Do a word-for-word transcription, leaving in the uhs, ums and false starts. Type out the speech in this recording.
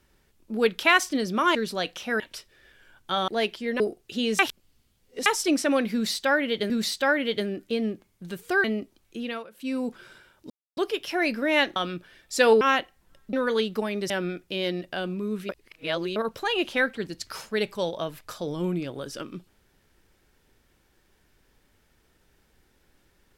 would cast in his mind like Carrot. Uh, like, you're not, he's casting someone who started it and who started it in, in the third. And, you know, if you look at Cary Grant, um, so not generally going to see him in a movie or playing a character that's critical of colonialism.